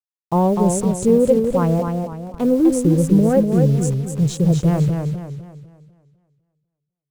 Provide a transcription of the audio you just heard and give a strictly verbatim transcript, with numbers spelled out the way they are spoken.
All was subdued and quiet, and Lucy was more at ease than she had been.